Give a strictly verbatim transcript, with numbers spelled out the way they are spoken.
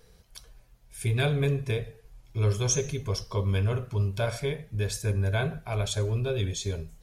Finalmente, los dos equipos con menor puntaje descenderán a la Segunda División.